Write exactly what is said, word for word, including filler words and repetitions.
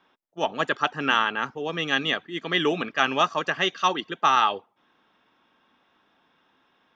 หวังว่าจะพัฒนานะเพราะว่าไม่งั้นเนี่ยพี่ก็ไม่รู้เหมือนกันว่าเขาจะให้เข้าอีกหรือเปล่า